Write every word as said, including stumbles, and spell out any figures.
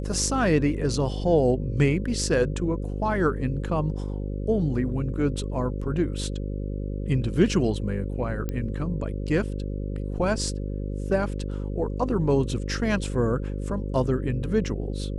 Society as a whole may be said to acquire income only when goods are produced. Individuals may acquire income by gift, bequest, theft, or other modes of transfer from other individuals.